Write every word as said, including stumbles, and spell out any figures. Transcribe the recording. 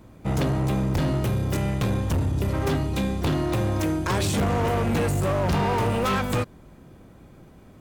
I sure miss the home life.